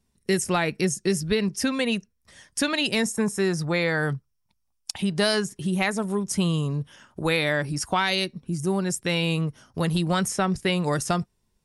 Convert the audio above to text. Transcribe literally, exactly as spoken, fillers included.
it's like it's it's been too many too many instances where he does he has a routine where he's quiet, he's doing his thing. When he wants something or something